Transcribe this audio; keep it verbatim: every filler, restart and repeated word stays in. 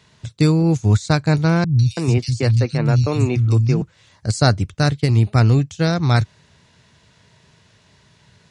teo voasakana netsika tsaika nataony ny filoha teo sady mpitarika ny mpanohitra mari